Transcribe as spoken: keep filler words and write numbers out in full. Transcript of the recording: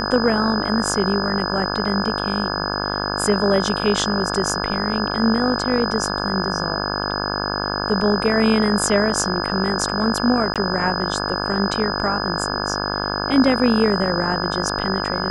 The realm and the city were neglected and decaying. Civil education was disappearing, and military discipline dissolved. The Bulgarian and Saracen commenced once more to ravage the frontier provinces, and every year their ravages penetrated